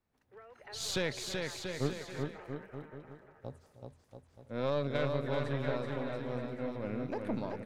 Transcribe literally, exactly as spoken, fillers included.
Sick, sick, sick, sick. Wat? Wat? Wat? Ja, dan krijgen we gewoon zien. Lekker man.